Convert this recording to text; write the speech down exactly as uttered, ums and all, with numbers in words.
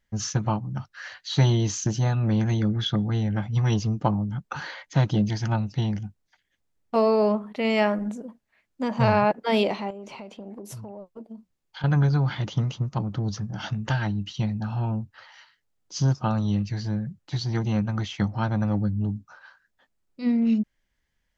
吃饱了，所以时间没了也无所谓了，因为已经饱了，再点就是浪费了。哦，这样子，那嗯他那也还还挺不嗯，错的。它那个肉还挺挺饱肚子的，很大一片，然后脂肪也就是就是有点那个雪花的那个纹路。嗯，